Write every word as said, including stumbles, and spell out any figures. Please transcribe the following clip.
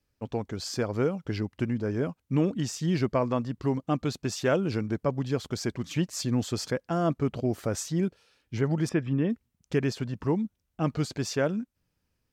en tant que serveur, que j'ai obtenu d'ailleurs. Non, ici, je parle d'un diplôme un peu spécial. Je ne vais pas vous dire ce que c'est tout de suite, sinon ce serait un peu trop facile. Je vais vous laisser deviner quel est ce diplôme un peu spécial.